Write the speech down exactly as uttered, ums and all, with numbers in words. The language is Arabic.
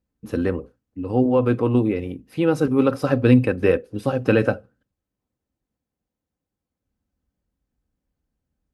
نسلمه. اللي هو بيقول له يعني في مثل بيقول لك صاحب بالين كذاب وصاحب ثلاثه.